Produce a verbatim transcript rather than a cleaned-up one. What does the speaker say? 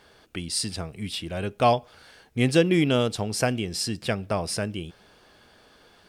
比市场预期来得高，年增率呢从 三点四 降到 三点一。